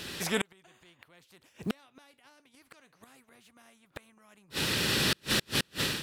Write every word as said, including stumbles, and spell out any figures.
is going to be the big question. Now, mate, um, you've got a great resume. You've been writing...